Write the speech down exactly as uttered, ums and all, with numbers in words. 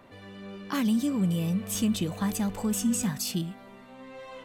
二零一五年迁至花椒坡新校区。